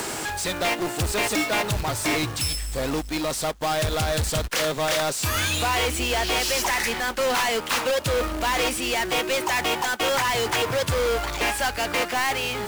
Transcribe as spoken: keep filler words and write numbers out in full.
Senta com força, senta no macete. Felupe lança pra ela, essa treva é assim. Parecia tempestade, tanto raio que brotou. Parecia tempestade, tanto raio que brotou. Soca com carinho,